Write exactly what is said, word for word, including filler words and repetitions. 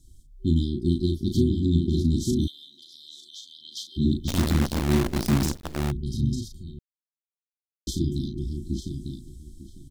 business